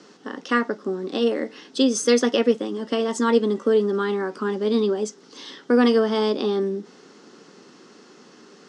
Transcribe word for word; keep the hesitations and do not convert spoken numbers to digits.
uh, Capricorn, air. Jesus, there's like everything, okay? That's not even including the minor arcana, but anyways, we're going to go ahead and